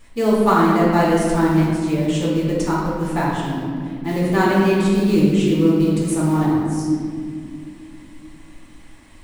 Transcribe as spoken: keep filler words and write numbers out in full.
You'll find that by this time next year she'll be the top of the fashion, and if not engaged to you, she will be to someone else.